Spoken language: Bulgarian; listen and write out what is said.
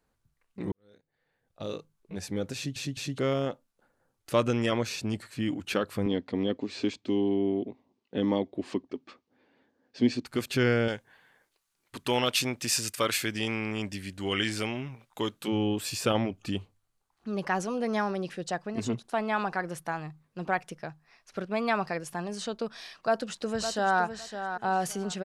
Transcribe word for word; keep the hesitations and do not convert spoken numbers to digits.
А не смяташ ли шик, шика това да нямаш никакви очаквания към някой също е малко fucked up? В смисъл такъв, че по този начин ти се затваряш в един индивидуализъм, който си само ти. Не казвам да нямаме никакви очаквания, защото mm-hmm. това няма как да стане на практика. Според мен няма как да стане, защото когато общуваш, когато общуваш а, а, с един човек,